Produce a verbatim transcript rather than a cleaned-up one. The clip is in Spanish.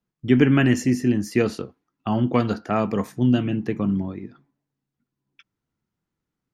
yo permanecí silencioso, aun cuando estaba profundamente conmovido.